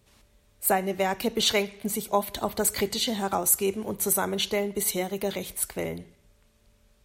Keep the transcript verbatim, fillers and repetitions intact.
Seine Werke beschränkten sich oft auf das kritische Herausgeben und Zusammenstellen bisheriger Rechtsquellen.